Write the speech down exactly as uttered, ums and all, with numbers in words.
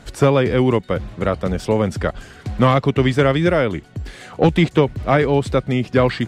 v celej Európe, vrátane Slovenska. No a ako to vyzerá v Izraeli? O týchto aj o ostatných ďalších